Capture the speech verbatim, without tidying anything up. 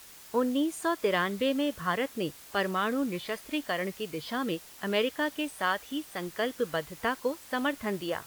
उन्नीस सौ तिरानवे में भारत ने परमाणु निशस्त्रीकरण की दिशा में अमेरिका के साथ ही संकल्पबद्धता को समर्थन दिया।